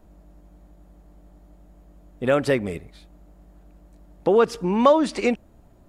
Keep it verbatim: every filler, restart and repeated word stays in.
You don't take meetings. But what's most interesting